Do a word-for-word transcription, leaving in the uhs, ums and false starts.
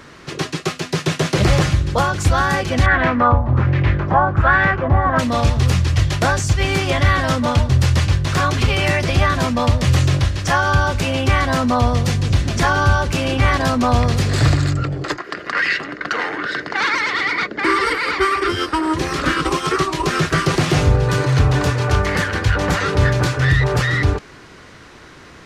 Walks like an animal, talks like an animal, must be an animal. Come hear the animals, talking animals, talking animals.